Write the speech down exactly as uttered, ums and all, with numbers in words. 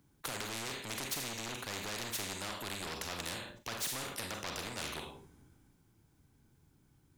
കടുവയെ മികച്ച രീതിയിൽ കൈകാര്യം ചെയ്യുന്ന ഒരു യോദ്ധാവിന് പച്മർ എന്ന പദവി നൽകും.